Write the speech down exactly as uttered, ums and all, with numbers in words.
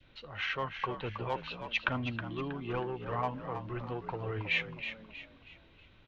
are short-coated dogs which come in blue, yellow, brown or brindle coloration.